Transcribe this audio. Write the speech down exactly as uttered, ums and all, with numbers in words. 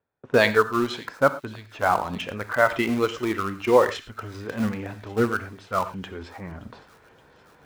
With anger, Bruce accepted the challenge, and the crafty English leader rejoiced because his enemy had delivered himself into his hands.